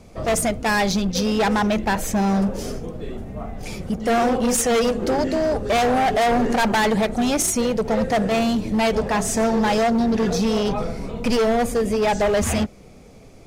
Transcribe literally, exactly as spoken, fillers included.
percentagem de amamentação. Então, isso aí tudo é, uma, é um trabalho reconhecido, como também na educação, maior número de crianças e adolescentes